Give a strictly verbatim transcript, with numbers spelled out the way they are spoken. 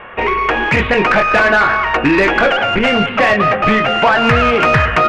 किशन खटाना, लेखक भीमसेन दीवानी।